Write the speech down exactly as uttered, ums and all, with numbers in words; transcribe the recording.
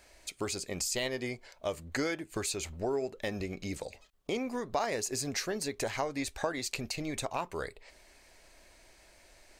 versus insanity, of good versus world-ending evil. In-group bias is intrinsic to how these parties continue to operate.